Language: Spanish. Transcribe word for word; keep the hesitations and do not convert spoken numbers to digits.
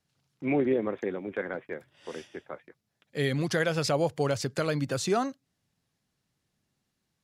Muy bien, Marcelo, muchas gracias por este espacio. Eh, muchas gracias a vos por aceptar la invitación.